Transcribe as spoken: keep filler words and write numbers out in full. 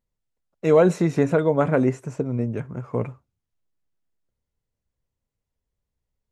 Igual sí, si es algo más realista ser un ninja, mejor.